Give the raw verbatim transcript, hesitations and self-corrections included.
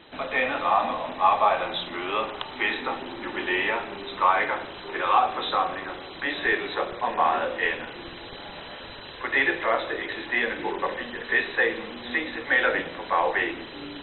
og danne ramme om arbejdernes møder, fester, jubilæer, strejker, generalforsamlinger, bisættelser og meget andet. På dette første eksisterende fotografi af festsalen ses et maleri på bagvæggen.